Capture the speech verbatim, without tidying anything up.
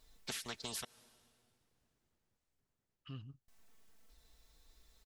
dışındaki insan Hı hı.